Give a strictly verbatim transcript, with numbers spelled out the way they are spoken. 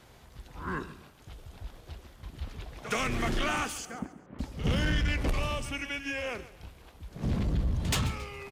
Don McGlass! Auðin blasir við þér!